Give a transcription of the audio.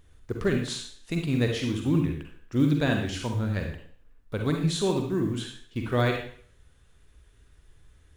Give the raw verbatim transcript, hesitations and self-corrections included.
The prince, thinking that she was wounded, drew the bandage from her head. But when he saw the bruise, he cried,